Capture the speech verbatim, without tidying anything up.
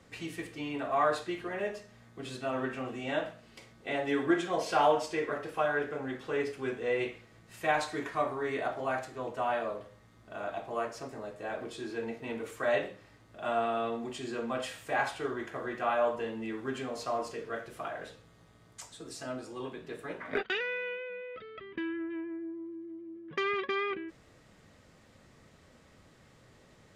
P fifteen R speaker in it, which is not original to the amp. And the original solid-state rectifier has been replaced with a fast recovery epileptical diode, uh, epilect, something like that, which is a nickname to Fred, uh, which is a much faster recovery diode than the original solid-state rectifiers. So the sound is a little bit different.